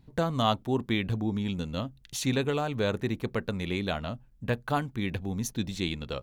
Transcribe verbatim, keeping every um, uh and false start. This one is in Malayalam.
ഛോട്ടാ നാഗ്പൂർ പീഠഭൂമിയിൽ നിന്ന് ശിലകളാൽ വേർതിരിക്കപ്പെട്ട നിലയിലാണ് ഡക്കാൺ പീഠഭൂമി സ്ഥിതി ചെയ്യുന്നത്.